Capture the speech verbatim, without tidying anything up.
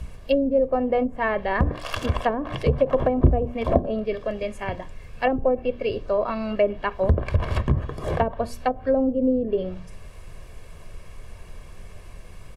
Angel Condensada, isa. So, i-check ko pa yung price nitong Angel Condensada. Parang forty-three ito ang benta ko. Tapos, tatlong giniling.